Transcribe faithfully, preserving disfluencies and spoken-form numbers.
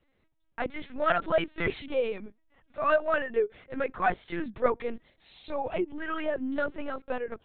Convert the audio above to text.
I just want to play fish game. That's all I want to do. And my quest two is broken, so I literally have nothing else better to